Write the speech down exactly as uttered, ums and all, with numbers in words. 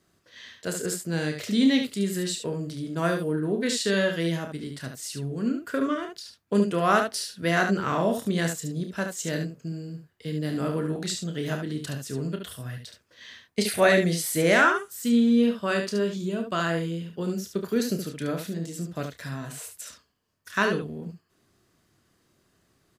Das ist eine Klinik, die sich um die neurologische Rehabilitation kümmert. Und dort werden auch Myasthenie-Patienten in der neurologischen Rehabilitation betreut. Ich freue mich sehr, Sie heute hier bei uns begrüßen zu dürfen in diesem Podcast. Hallo.